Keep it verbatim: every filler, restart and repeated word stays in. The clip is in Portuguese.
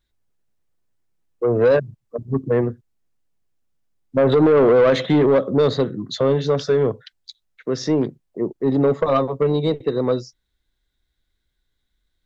Pois é, tá tudo ainda. Mas, ô, meu, eu acho que. o- Meu, só, só antes de nós sair, meu. Tipo assim, eu- ele não falava pra ninguém, tá ligado? Mas